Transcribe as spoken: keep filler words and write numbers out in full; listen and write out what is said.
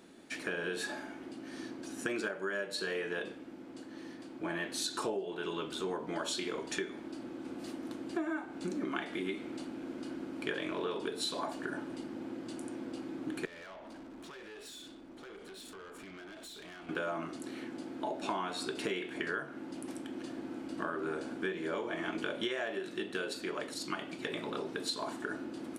because things I've read say that when it's cold it'll absorb more C O two. Eh, it might be getting a little bit softer. Okay, I'll play this, play with this for a few minutes, and um, I'll pause the tape here, or the video, and uh, yeah, it, is, it does feel like it might be getting a little bit softer.